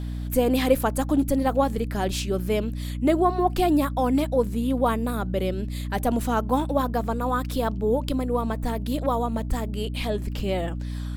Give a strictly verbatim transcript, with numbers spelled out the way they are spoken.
Teni hari fata kunyitanira gwa thirikari ciothe niguo Mukenya one uthii wa na mbere ata mubango wa gavana wa Kiambu Kimani Wamatangi wa Wamatangi Healthcare.